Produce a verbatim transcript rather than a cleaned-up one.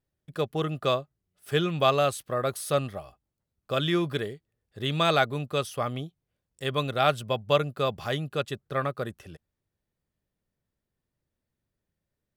କପୁରଙ୍କ ଫିଲ୍ମୱାଲାସ୍ ପ୍ରଡକ୍ସନ୍‌ର 'କଲିୟୁଗ୍'ରେ ରୀମା ଲାଗୂଙ୍କ ସ୍ୱାମୀ ଏବଂ ରାଜ ବବ୍ବର୍‌ଙ୍କ ଭାଇଙ୍କ ଚିତ୍ରଣ କରିଥିଲେ ।